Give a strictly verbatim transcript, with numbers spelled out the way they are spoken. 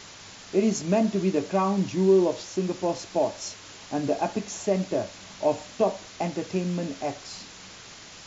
It is meant to be the crown jewel of Singapore sports and the epic centre of top entertainment acts.